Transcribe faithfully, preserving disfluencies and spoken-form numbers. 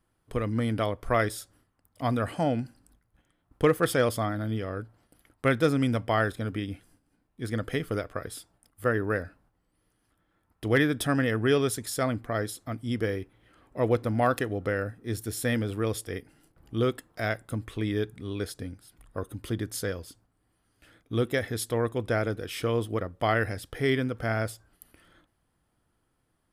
put a million dollar price on their home, put a for sale sign in the yard, but it doesn't mean the buyer is going to be is going to pay for that price. Very rare. The way to determine a realistic selling price on eBay or what the market will bear is the same as real estate. Look at completed listings or completed sales. Look at historical data that shows what a buyer has paid in the past.